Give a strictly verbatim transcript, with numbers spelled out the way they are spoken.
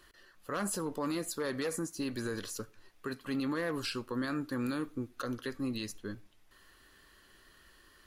Франция выполняет свои обязанности и обязательства, предпринимая вышеупомянутые мною конкретные действия.